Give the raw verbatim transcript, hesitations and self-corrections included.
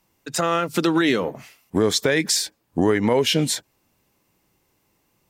The time for the real. Real stakes, real emotions,